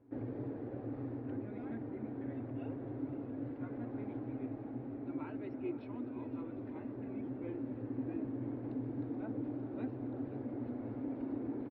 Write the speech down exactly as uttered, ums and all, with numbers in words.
Normalerweise geht schon auch, aber du kannst ja nicht, weil, weil was? Was?